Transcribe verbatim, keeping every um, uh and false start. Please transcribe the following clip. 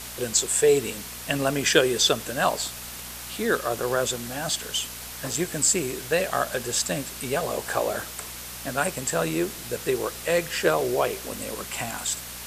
evidence of fading. And let me show you something else. Here are the resin masters. As you can see, they are a distinct yellow color. And I can tell you that they were eggshell white when they were cast.